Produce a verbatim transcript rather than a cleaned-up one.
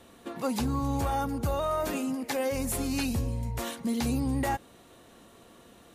For you I'm going crazy, Melinda.